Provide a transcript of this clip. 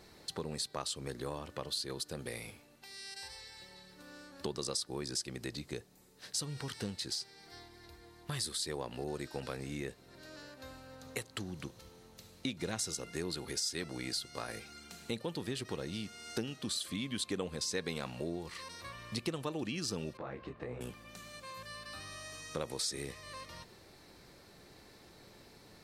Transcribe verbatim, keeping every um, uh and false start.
por um espaço melhor para os seus também. Todas as coisas que me dedica são importantes, mas o seu amor e companhia é tudo. E graças a Deus eu recebo isso, Pai. Enquanto vejo por aí tantos filhos que não recebem amor, de que não valorizam o pai que têm. Para você,